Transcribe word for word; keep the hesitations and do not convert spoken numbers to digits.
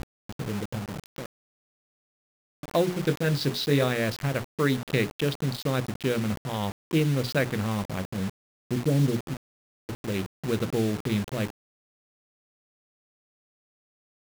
of independent States. Ultra-defensive C I S had a free kick just inside the German half in the second half, I think, which ended with the ball being played